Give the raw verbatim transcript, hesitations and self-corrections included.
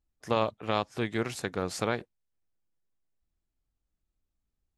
rahatlığı görürse Galatasaray